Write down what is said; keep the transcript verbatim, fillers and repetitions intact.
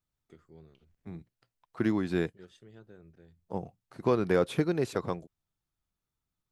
그거는 음. 그리고 이제 열심히 해야 되는데. 어 그거는 내가 최근에 시작한 거.